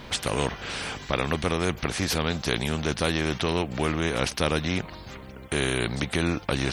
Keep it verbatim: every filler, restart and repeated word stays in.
Para no perder precisamente ni un detalle de todo, vuelve a estar allí eh, Mikel